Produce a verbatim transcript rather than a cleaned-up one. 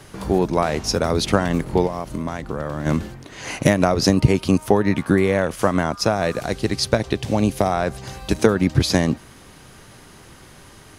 cooled lights that I was trying to cool off in my grow room, and I was intaking forty degree air from outside, I could expect a twenty-five to thirty percent